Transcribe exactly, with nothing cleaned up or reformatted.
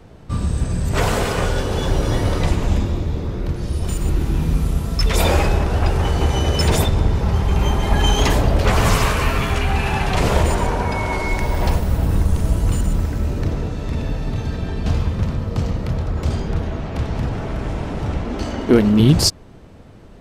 Do I need